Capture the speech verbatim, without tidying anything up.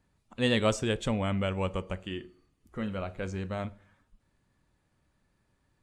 A lényeg az, hogy egy csomó ember volt ott, aki könyvel a kezében,